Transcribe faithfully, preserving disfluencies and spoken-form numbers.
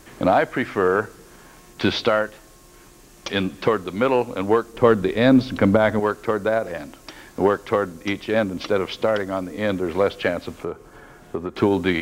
And I prefer to start in toward the middle and work toward the ends and come back and work toward that end. And work toward each end instead of starting on the end. There's less chance of the, of the tool